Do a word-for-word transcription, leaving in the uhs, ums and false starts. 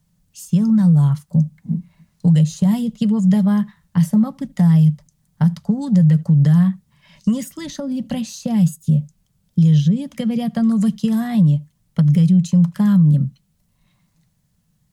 Сел на лавку. Угощает его вдова, а сама пытает: откуда да куда, не слышал ли про счастье. Лежит, говорят, оно в океане под горючим камнем.